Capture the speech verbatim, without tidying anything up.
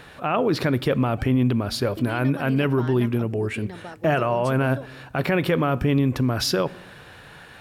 I always kind of kept my opinion to myself. Now, I, I never believed in abortion at all, and I, I kind of kept my opinion to myself.